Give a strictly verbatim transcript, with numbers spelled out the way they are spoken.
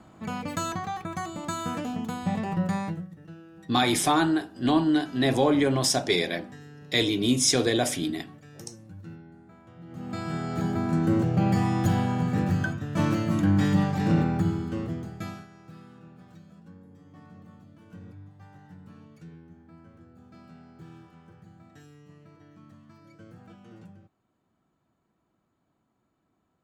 Ma i fan non ne vogliono sapere, è l'inizio della fine.